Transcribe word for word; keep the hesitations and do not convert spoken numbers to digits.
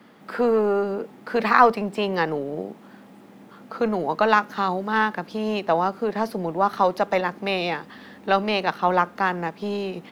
คือคือถ้าเอาจริงๆอ่ะหนูคือหนูก็รักเขามากกับพี่แต่ว่าคือถ้าสมมุติว่าเขาจะไปรักเมย์อ่ะแล้วเมย์กับเขารักกันนะพี่